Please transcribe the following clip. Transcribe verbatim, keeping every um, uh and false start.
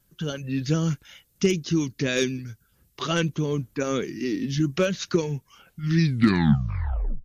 en disant « take your time », prends ton temps, et je pense qu'on vit